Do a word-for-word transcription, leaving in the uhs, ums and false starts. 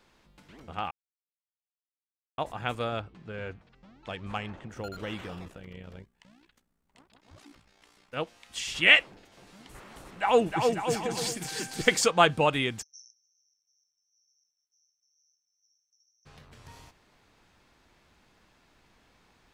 Aha. Oh, I have uh, the, like, mind control ray gun thingy, I think. Oh, shit! No, no, no! Picks up my body and...